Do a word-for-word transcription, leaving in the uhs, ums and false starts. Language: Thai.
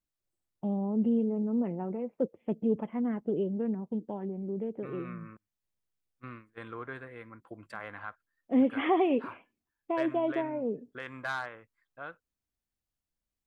อ๋อดีเลยเนาะเหมือนเราได้ฝึกสกิลพัฒนาตัวเองด้วยเนาะคุณปอเรียนรู้ด้วยตัอืวเองมอืมเรียนรู้ด้วยตัวเองมันภูมิใจนะครับเออถ้าเกิดใช่ถ้าใช่เล่นเล่นใช่ใช่เล่นได้แล้ว